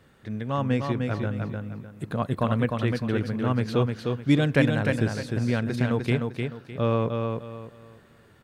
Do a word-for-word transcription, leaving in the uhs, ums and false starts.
economics, we have done econometrics and development economics. So we run trend analysis and we understand, okay, uh,